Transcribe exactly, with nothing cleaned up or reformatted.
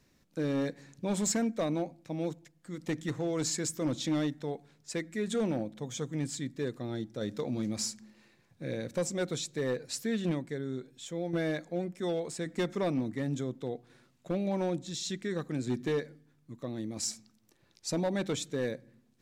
えー、農村センターの多目的法律施設との違いと設計上の特色について伺いたいと思います。えー、二つ目として、ステージにおける照明、音響設計プランの現状と今後の実施計画について伺います。三番目として、